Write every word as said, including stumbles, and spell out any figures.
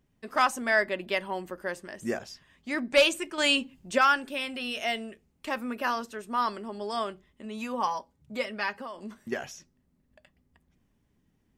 across America to get home for Christmas. Yes. You're basically John Candy and Kevin McAllister's mom in Home Alone in the U-Haul getting back home. Yes.